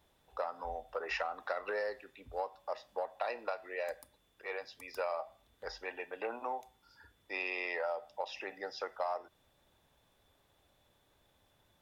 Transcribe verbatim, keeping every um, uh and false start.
कानों परेशान कर रहा है क्योंकि बहुत बहुत टाइम लग रहा है पेरेंट्स वीज़ा इस वेले मिलण नूं ते ऑस्ट्रेलियन सरकार